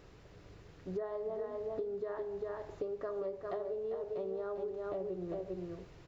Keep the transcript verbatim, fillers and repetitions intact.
Jalan Injak, Sengkang West Avenue and Yarwood Avenue.